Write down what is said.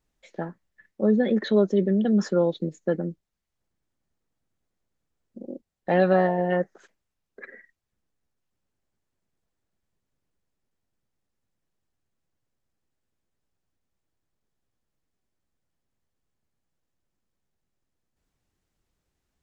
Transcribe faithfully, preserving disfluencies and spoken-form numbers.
işte. O yüzden ilk solo tribim de Mısır olsun istedim. Evet.